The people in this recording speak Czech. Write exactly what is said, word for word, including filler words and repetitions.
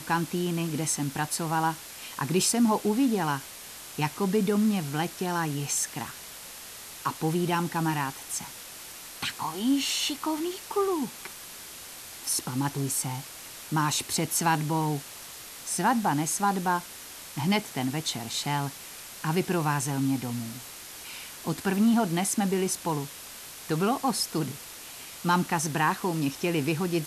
kantýny, kde jsem pracovala, a když jsem ho uviděla, jako by do mě vletěla jiskra. A povídám kamarádce. Takový šikovný kluk. Vzpamatuj se, máš před svatbou. Svatba, nesvatba, hned ten večer šel a vyprovázel mě domů. Od prvního dne jsme byli spolu. To bylo ostudy. Mamka s bráchou mě chtěli vyhodit